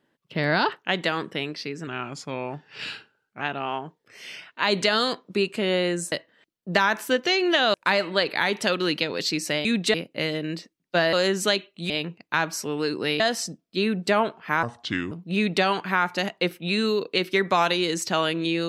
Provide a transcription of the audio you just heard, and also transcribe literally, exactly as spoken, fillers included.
Kara? I don't think she's an asshole at all. I don't, because that's the thing, though. I like, I totally get what she's saying. You just, and, but it was like, you, absolutely. Just, you don't have to. You don't have to. If you, if your body is telling you